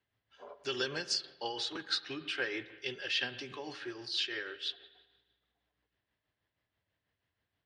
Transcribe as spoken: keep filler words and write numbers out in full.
The limits also exclude trade in Ashanti Goldfields shares.